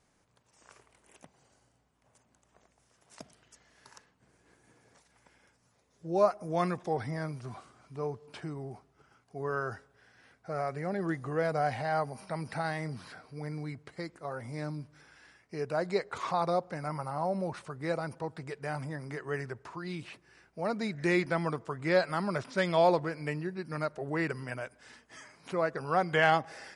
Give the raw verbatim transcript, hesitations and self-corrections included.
What wonderful hymns, those two were. Uh, the only regret I have sometimes when we pick our hymns is I get caught up in them and I almost forget I'm supposed to get down here and get ready to preach. One of these days I'm going to forget and I'm going to sing all of it, and then you're just going to have to wait a minute so I can run down